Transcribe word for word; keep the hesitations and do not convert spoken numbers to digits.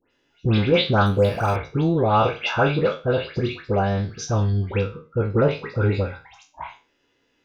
In Vietnam, there are two large hydroelectric plants on the Black River.